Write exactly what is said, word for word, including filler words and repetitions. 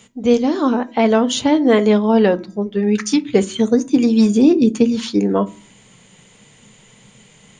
Dès lors, elle enchaîne les rôles dans de multiples séries télévisées et téléfilms.